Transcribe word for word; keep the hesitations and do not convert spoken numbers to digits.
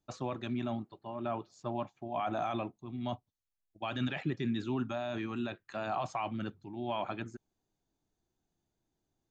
صور جميلة وانت طالع وتتصور فوق على أعلى القمة. وبعدين رحلة النزول بقى بيقول لك آه، أصعب من الطلوع وحاجات زي